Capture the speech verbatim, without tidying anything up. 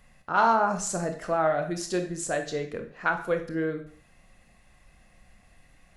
Ah, sighed Clara, who stood beside Jacob, halfway through